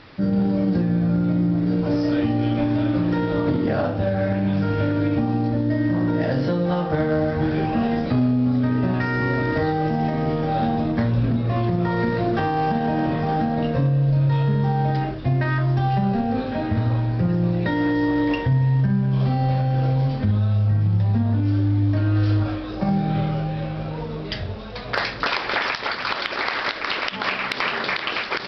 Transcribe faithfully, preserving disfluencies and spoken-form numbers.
The other is a lover.